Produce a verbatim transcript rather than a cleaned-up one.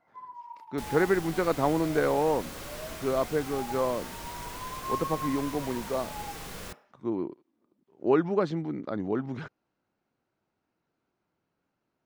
그 별의별 문자가 다 오는데요. 그 앞에 그 저 워터파크 이용권 보니까 그 월부 가신 분 아니 월부